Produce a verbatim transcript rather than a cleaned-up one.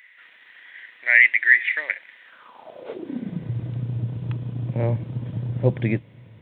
ninety degrees from it. Well, hope to get